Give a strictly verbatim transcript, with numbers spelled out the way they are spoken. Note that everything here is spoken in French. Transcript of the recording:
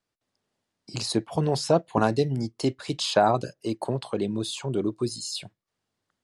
Il se prononça pour l'indemnité Pritchard et contre les motions de l'opposition.